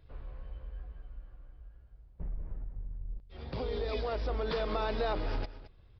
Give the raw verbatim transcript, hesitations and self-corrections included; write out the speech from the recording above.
Once I'ma live my life.